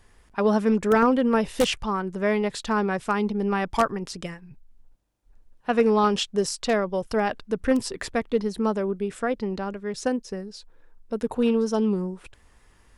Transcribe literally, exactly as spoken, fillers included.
I will have him drowned in my fish pond the very next time I find him in my apartments again." Having launched this terrible threat, the prince expected his mother would be frightened out of her senses, but the queen was unmoved.